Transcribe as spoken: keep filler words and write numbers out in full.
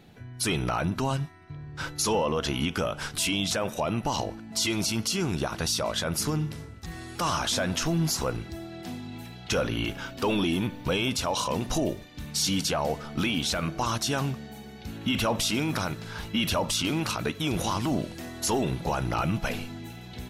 最南端坐落着一个群山环抱、清新静雅的小山村——大山冲村。这里东临梅桥横瀑，西郊骊山八江，一条平坦一条平坦的硬化路纵贯南北，